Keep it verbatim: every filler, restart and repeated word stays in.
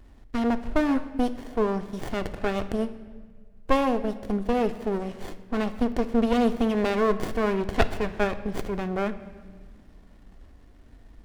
"I'm a poor, weak fool," he said quietly. "Very weak and very foolish, when I think there can be anything in that old story to touch your heart, Mister Dunbar."